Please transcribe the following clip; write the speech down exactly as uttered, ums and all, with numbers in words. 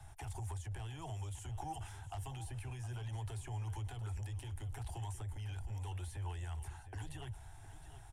quatre fois supérieur en mode secours afin de sécuriser l'alimentation en eau potable des quelques quatre-vingt-cinq mille dans de Sévrien. Le directeur